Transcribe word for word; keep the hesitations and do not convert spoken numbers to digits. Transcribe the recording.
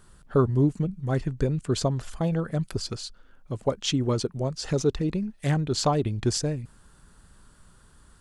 Her movement might have been for some finer emphasis of what she was at once hesitating and deciding to say.